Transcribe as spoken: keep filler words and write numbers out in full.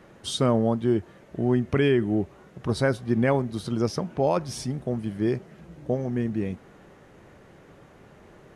onde o emprego, o processo de neoindustrialização pode sim conviver com o meio ambiente.